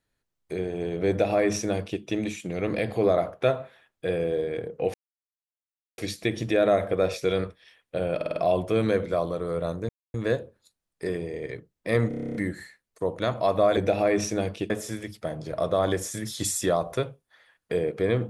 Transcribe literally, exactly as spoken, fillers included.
Ee, ve daha iyisini hak ettiğimi düşünüyorum. Ek olarak da e, ofisteki diğer arkadaşların e, aldığı meblağları öğrendim ve e, en büyük problem adalet daha iyisini hak etmesizlik bence. Adaletsizlik hissiyatı e, benim